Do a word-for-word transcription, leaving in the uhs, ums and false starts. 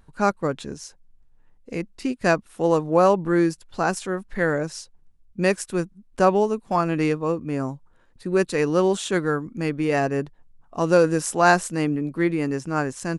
cockroaches. A teacup full of well-bruised plaster of Paris, mixed with double the quantity of oatmeal, to which a little sugar may be added, although this last named ingredient is not essential.